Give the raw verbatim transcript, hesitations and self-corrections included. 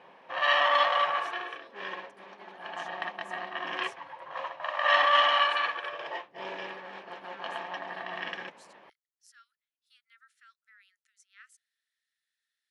So he had never felt very enthusiastic.